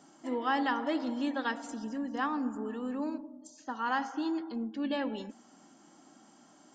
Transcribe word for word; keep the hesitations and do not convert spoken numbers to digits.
Ad uɣaleɣ d agellid ɣef tegduda n bururu s teɣratin n tulawin.